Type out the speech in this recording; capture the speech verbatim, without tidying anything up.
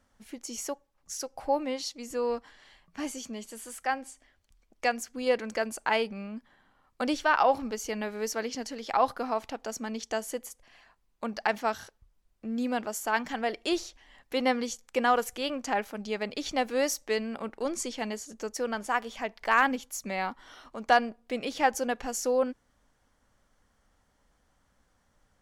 Fühlt sich so, so komisch, wie so, weiß ich nicht, das ist ganz, ganz weird und ganz eigen. Und ich war auch ein bisschen nervös, weil ich natürlich auch gehofft habe, dass man nicht da sitzt und einfach niemand was sagen kann, weil ich bin nämlich genau das Gegenteil von dir. Wenn ich nervös bin und unsicher in der Situation, dann sage ich halt gar nichts mehr. Und dann bin ich halt so eine Person,